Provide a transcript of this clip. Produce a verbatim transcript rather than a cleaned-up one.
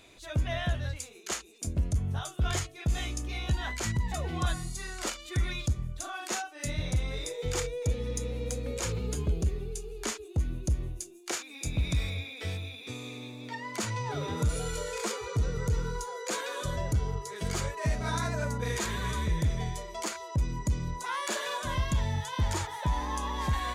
your melody. Sounds like you're making you want to, to reach towards the face. It's a good day by the bay.